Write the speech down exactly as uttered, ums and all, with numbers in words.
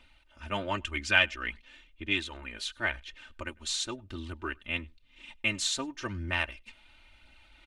I don't want to exaggerate. It is only a scratch, but it was so deliberate and and so dramatic.